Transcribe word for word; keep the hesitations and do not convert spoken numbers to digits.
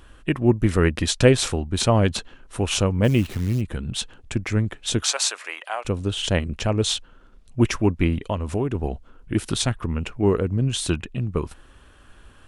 It would be very distasteful, besides, for so many communicants to drink successively out of the same chalice, which would be unavoidable if the sacrament were administered in both.